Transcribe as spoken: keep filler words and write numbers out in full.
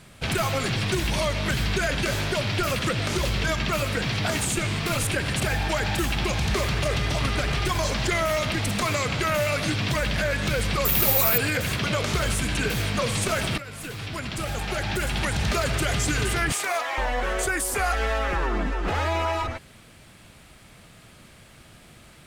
Dominant, new urban, there yeah, no relevant, no irrelevant, ancient, better skate, skate way too the earth, I'm the day, come on girl, get your fun out girl, you break A-list, no show I hear, but no basic shit, no sex shit, when you turn the back bitch with light jack shit, say shot, say shot.